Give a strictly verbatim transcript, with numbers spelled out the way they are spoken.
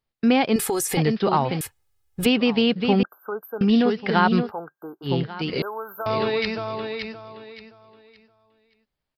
Mehr Infos findest du auf w w w punkt schulze graben punkt de.